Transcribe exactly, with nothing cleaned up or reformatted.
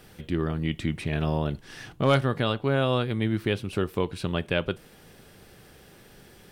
do her own YouTube channel. And my wife and I were kind of like, well, maybe if we have some sort of focus, something like that. But